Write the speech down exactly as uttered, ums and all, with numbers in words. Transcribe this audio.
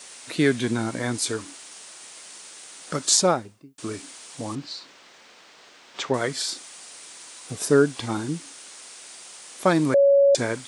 Kyo did not answer, but sighed deeply once, twice, a third time. Finally said,